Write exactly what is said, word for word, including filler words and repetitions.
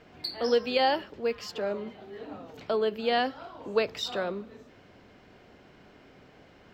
Olivia Wickstrom. Olivia Wickstrom.